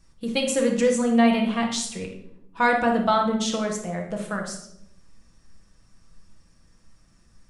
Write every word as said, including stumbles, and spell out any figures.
He thinks of a drizzling night in Hatch Street, hard by the Bonded shores there, the first.